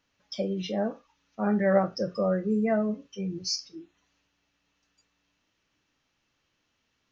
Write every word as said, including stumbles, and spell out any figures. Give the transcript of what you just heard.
Tasia, founder of the Goryeo dynasty.